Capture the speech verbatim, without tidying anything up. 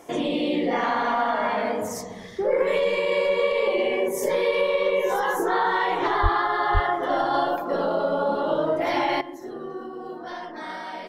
Delights, green sleeves was my heart of gold, and two but my